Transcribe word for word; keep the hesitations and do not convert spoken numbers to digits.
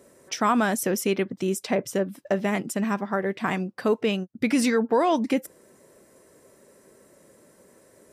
trauma associated with these types of events and have a harder time coping because your world gets